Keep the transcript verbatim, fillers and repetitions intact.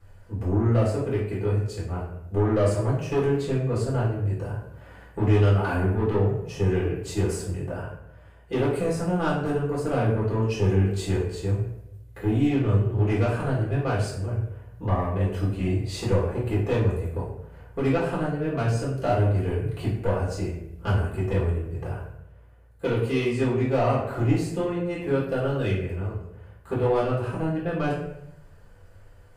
몰라서 그랬기도 했지만 몰라서만 죄를 지은 것은 아닙니다. 우리는 알고도 죄를 지었습니다. 이렇게 해서는 안 되는 것을 알고도 죄를 지었지요. 그 이유는 우리가 하나님의 말씀을 마음에 두기 싫어했기 때문이고 우리가 하나님의 말씀 따르기를 기뻐하지 않았기 때문입니다. 그렇게 이제 우리가 그리스도인이 되었다는 의미는 그동안은 하나님의 말